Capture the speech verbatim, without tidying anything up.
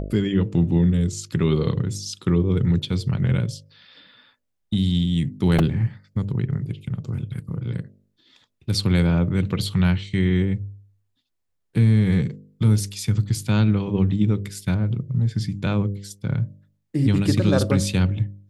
Te digo, Pupún es crudo, es crudo de muchas maneras y duele. No te voy a mentir que no duele, duele. La soledad del personaje, eh, lo desquiciado que está, lo dolido que está, lo necesitado que está y ¿Y, y aún qué así tan lo largo? despreciable.